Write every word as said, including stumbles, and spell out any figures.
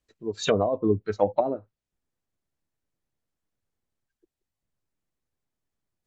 profissional, pelo que o pessoal fala.